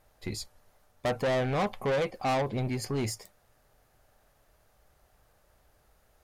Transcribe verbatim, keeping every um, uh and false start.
but they are not grayed out in this list.